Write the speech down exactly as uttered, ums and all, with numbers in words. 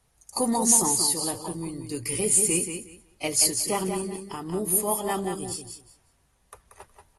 Commençant sur la commune de Gressey, elle se termine à Montfort-l'Amaury.